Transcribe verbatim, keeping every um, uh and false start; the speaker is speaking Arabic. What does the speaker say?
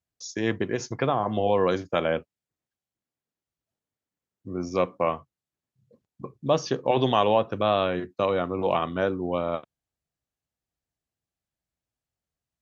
بس ايه بالاسم كده عم هو الرئيس بتاع العيله. بالظبط اه. بس يقعدوا مع الوقت بقى يبدأوا يعملوا أعمال و...